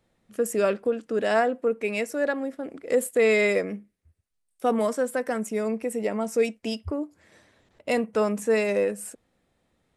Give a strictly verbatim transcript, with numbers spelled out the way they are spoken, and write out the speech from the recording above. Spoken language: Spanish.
festival cultural, porque en eso era muy fan- este, famosa esta canción que se llama Soy Tico. Entonces,